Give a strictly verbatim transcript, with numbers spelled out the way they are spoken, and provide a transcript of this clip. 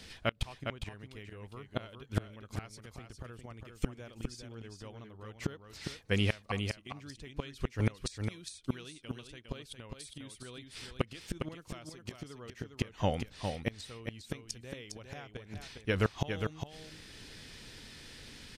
Uh, talking uh, with Jeremy K. Over uh, during Winter Classic, I think the Predators wanted to get through that, at least see where they were going on the road trip. Then you have then you have injuries take place, which are no excuse, really. Illness take place, no excuse, really. But get through the Winter Classic, get through the road trip, get home, home. And so you think today what happened? Yeah, they're home.